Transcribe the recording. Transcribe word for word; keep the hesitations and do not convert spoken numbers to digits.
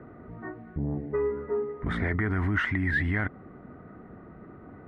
После обеда вышли из Яр...